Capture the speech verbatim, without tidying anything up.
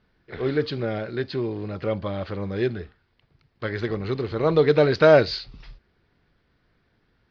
Hoy le he hecho una, le he hecho una trampa a Fernando Allende, para que esté con nosotros. Fernando, ¿qué tal estás?